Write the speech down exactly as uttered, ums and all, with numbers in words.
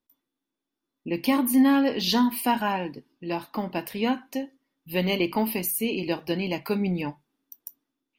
Le cardinal Jean Farald, leur compatriote, venait les confesser et leur donner la communion.